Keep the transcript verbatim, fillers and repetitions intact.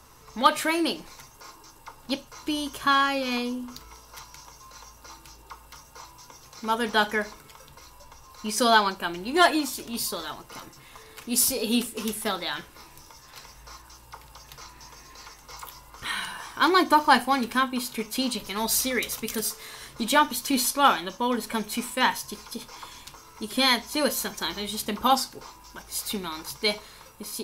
More training. Yippee-ki-yay. Mother ducker. You saw that one coming. You got you. You saw that one coming. You see, he he fell down. Unlike Duck Life one, you can't be strategic and all serious because your jump is too slow and the boulders come too fast. You, you, you can't do it sometimes. It's just impossible. Like it's two melons. There, you see,